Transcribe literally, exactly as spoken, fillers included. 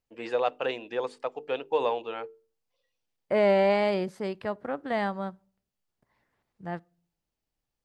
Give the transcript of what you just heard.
Em vez dela aprender, ela só tá copiando e colando, né? É, esse aí que é o problema. Né?